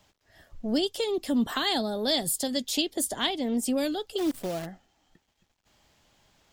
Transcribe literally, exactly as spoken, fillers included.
We can compile a list of the cheapest items you are looking for.